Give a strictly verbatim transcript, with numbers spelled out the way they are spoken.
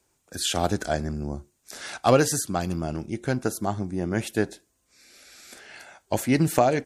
Es schadet einem nur. Aber das ist meine Meinung. Ihr könnt das machen, wie ihr möchtet. Auf jeden Fall